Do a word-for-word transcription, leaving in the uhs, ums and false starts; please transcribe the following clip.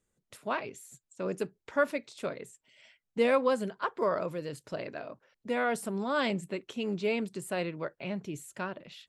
twice. So it's a perfect choice. There was an uproar over this play, though. There are some lines that King James decided were anti-Scottish.